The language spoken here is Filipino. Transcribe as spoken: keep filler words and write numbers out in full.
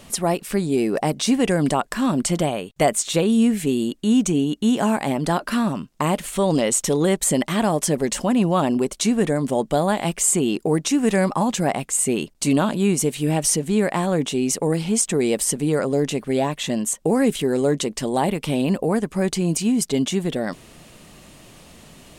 It's right for you at Juvederm dot com today. That's J U V E D E R M dot com. Add fullness to lips in adults over twenty-one with Juvederm Volbella X C or Juvederm Ultra X C. Do not use if you have severe allergies or a history of severe allergic reactions, or if you're allergic to lidocaine or the proteins used in Juvederm.